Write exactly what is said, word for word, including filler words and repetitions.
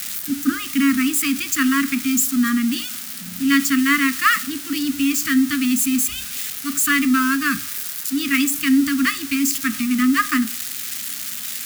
ఇప్పుడు ఇక్కడ రైస్ అయితే చల్లారి పెట్టేస్తున్నానండి. ఇలా చల్లారాక ఇప్పుడు ఈ పేస్ట్ అంతా వేసేసి ఒకసారి బాగా ఈ రైస్కి అంతా కూడా ఈ పేస్ట్ పట్టే విధంగా కలుపు